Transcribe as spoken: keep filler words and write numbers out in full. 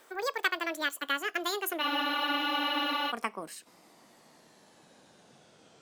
Volia portar pantalons llargs a casa, em deien que semblava... portar curs.